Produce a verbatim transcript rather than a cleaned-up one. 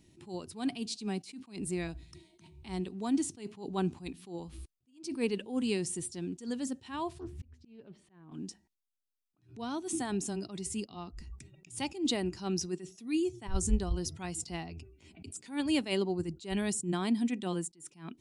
ports, one H D M I two point oh and one DisplayPort one point four. The integrated audio system delivers a powerful sixty of sound. While the Samsung Odyssey Arc second gen comes with a three thousand dollars price tag, it's currently available with a generous nine hundred dollars discount.